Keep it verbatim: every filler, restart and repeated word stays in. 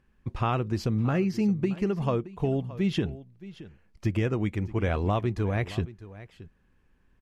part of this amazing beacon of hope called Vision. Together we can put our love into action.